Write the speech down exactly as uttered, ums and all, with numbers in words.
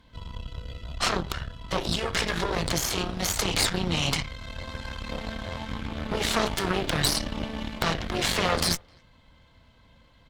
Hope that you can avoid the same mistakes we made. We fought the Reapers, but we failed to